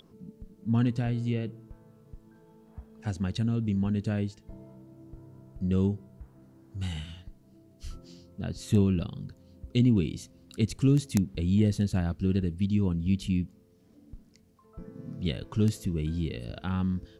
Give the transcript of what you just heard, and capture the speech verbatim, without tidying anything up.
monetized yet? Has my channel been monetized? No. Man, that's so long. Anyways, it's close to a year since I uploaded a video on YouTube. Yeah, close to a year. Um,